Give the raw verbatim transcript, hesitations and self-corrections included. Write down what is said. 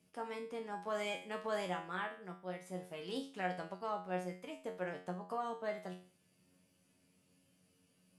básicamente no poder, no poder amar, no poder ser feliz. Claro, tampoco vas a poder ser triste, pero tampoco vas a poder estar